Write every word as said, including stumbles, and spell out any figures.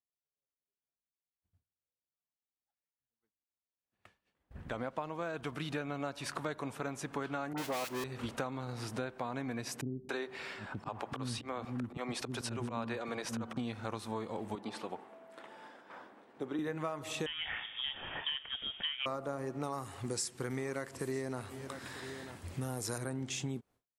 Dámy a pánové, dobrý den na tiskové konferenci po jednání vlády. Vítám zde pány ministry a poprosím prvního místopředsedu vlády a ministra pro rozvoj o úvodní slovo. Dobrý den vám všem. Vláda jednala bez premiéra, který je na, na zahraniční